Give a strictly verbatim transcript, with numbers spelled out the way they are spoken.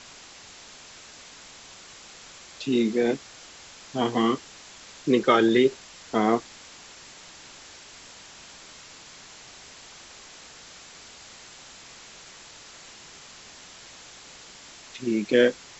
ठीक है। हाँ हाँ, निकाल ली। हाँ। ठीक है।